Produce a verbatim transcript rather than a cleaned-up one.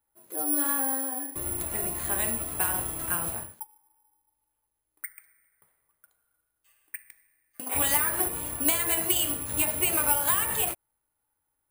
דומה ומתחרה מספר ארבע. כולם מהממים, יפים, אבל רק